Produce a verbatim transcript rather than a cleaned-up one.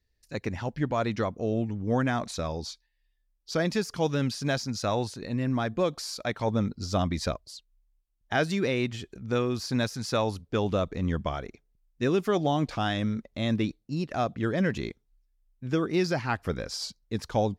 that can help your body drop old, worn-out cells. Scientists call them senescent cells, and in my books, I call them zombie cells. As you age, those senescent cells build up in your body. They live for a long time, and they eat up your energy. There is a hack for this. It's called